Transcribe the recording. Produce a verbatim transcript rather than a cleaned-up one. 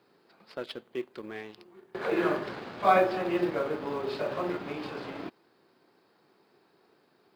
such a big domain. You know, five, ten years ago, it was seven hundred meters.